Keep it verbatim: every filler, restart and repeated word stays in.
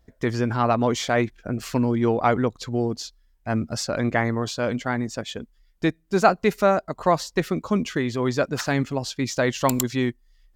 and how that might shape and funnel your outlook towards um, a certain game or a certain training session. Did, does that differ across different countries, or is that the same philosophy stayed strong with you